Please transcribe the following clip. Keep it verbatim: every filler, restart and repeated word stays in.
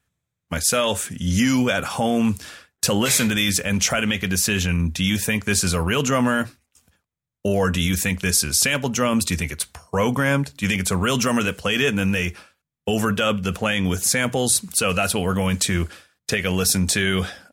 myself, you at home to listen to these and try to make a decision. Do you think this is a real drummer? Or do you think this is sampled drums? Do you think it's programmed? Do you think it's a real drummer that played it and then they overdubbed the playing with samples? So that's what we're going to take a listen to.